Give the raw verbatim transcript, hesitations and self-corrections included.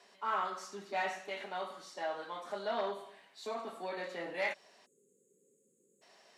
Angst doet juist het tegenovergestelde. Want geloof zorgt ervoor dat je recht